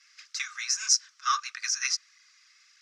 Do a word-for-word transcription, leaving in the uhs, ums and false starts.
Two reasons, partly because of this